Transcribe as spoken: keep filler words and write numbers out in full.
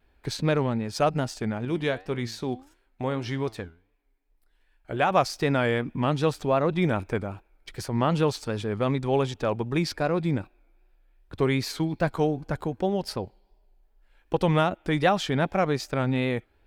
smerovanie, zadná stena, ľudia, ktorí sú v mojom živote. Ľavá stena je manželstvo a rodina, teda. Keď som v manželstve, že je veľmi dôležité, alebo blízka rodina, ktorí sú takou, takou pomocou. Potom na tej ďalšej, na pravej strane je